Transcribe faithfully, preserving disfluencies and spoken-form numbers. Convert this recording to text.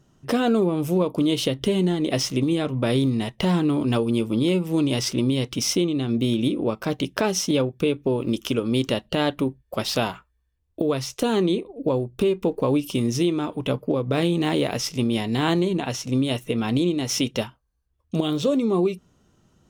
Uwezekano wa mvua kunyesha tena ni asilimia arobaini na tano na unyevunyevu ni asilimia tisini na mbili, wakati kasi ya upepo ni kilomita tatu kwa saa. Wastani wa upepo kwa wiki nzima utakuwa baina ya asilimia nane na asilimia themanini na sita. Mwanzoni mwa wiki